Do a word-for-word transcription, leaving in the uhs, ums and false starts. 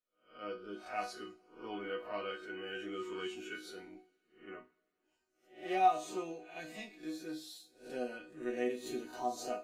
uh, the task of building their product and managing those relationships and, you know? Yeah, so I think this is uh, related to the concept